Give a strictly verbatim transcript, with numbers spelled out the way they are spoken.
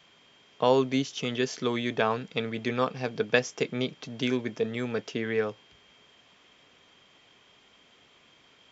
all these changes slow you down and we do not have the best technique to deal with the new material